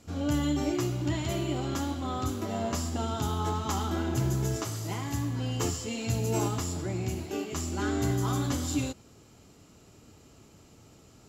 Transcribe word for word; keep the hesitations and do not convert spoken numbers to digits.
Let me play among the stars. Let me see what's real. It's like on a tube.